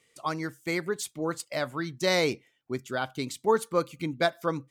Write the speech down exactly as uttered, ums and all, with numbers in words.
on your favorite sports every day. With DraftKings Sportsbook, you can bet from